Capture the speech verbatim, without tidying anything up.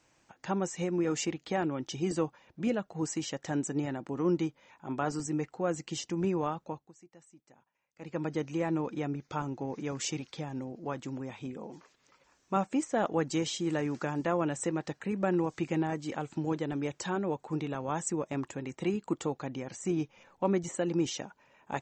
kama sehemu ya ushirikiano wa nchi hizo bila kuhusisha Tanzania na Burundi ambazo zimekuwa zikishutumiwa kwa kusitasita katika majadiliano ya mipango ya ushirikiano wa jumuiya hiyo. Maafisa wa jeshi la Uganda wanasema takriban wapiganaji elfu moja na mia tano wa kundi la waasi wa M ishirini na tatu kutoka D R C wamejisalimisha,